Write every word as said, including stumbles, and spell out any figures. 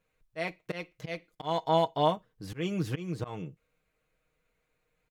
tech tech ঠেক অ অ অ ঝ্ৰিং ঝ্ৰিং ঝং